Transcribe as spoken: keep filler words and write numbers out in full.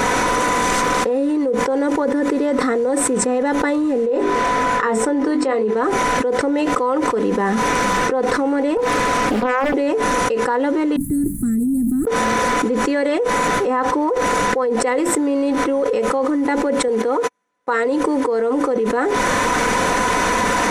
ଏହି ନୂତନ ପଦ୍ଧତିରେ ଧାନ ସିଝାଇବା ପାଇଁ ହେଲେ ଆସନ୍ତୁ ଜାଣିବା ପ୍ରଥମେ କ'ଣ କରିବା। ପ୍ରଥମରେ ଭାବରେ ଏକାନବେ ଲିଟର ପାଣି ନେବା। ଦ୍ୱିତୀୟରେ ଏହାକୁ ପଇଁଚାଳିଶ ମିନିଟରୁ ଏକ ଘଣ୍ଟା ପର୍ଯ୍ୟନ୍ତ ପାଣିକୁ ଗରମ କରିବା।